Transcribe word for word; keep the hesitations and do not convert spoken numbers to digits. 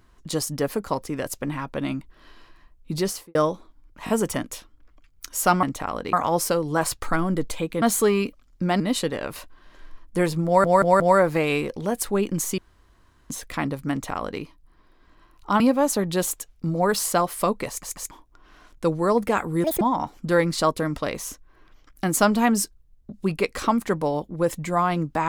just difficulty that's been happening, you just feel hesitant. Some mentality are also less prone to take honestly initiative. There's more, more, more, more of a let's wait and see kind of mentality. Many of us are just more self-focused. The world got really small during shelter in place. And sometimes we get comfortable withdrawing back